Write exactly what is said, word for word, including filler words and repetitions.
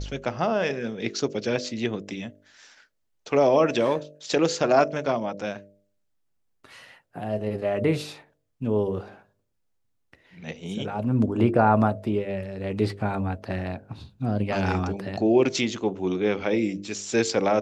इसमें कहाँ एक सौ पचास चीजें होती हैं। थोड़ा और जाओ। चलो सलाद में काम आता है। अरे रेडिश। वो नहीं। सलाद में मूली काम आती है, रेडिश काम आता है, और क्या अरे काम तुम आता है? कोर चीज को भूल गए भाई, जिससे सलाद